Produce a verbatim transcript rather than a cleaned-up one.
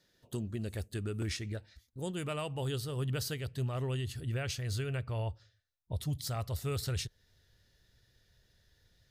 tudunk mind a kettőből bőséggel. Gondolj bele abba, hogy, az, hogy beszélgettünk már róla, hogy egy, egy versenyzőnek a, a cuccát, a felszerelés